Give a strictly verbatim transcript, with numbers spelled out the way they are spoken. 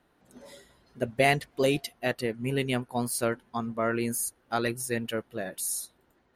The band played at a Millennium Concert on Berlin's Alexanderplatz.